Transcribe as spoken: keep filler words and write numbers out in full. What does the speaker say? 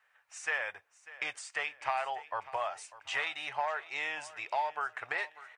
said it's state title or bust. J D. Hart is the Auburn commit.